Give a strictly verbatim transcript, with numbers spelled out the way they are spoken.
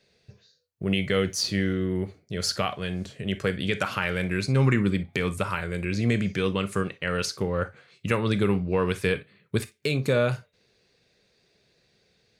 when you go to, you know, Scotland and you play, you get the Highlanders. Nobody really builds the Highlanders. You maybe build one for an era score. You don't really go to war with it. With Inca,